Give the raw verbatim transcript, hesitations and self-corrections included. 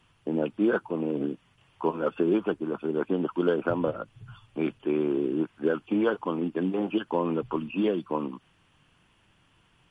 en Artigas con el con la FEDESA, que es la Federación de Escuelas de Samba este, de Artigas, con la Intendencia, con la policía y con